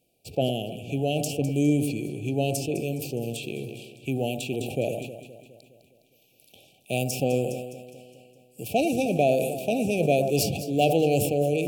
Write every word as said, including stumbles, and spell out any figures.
respond. He wants to move you. He wants to influence you. He wants you to quit. And so the funny thing about, funny thing about this level of authority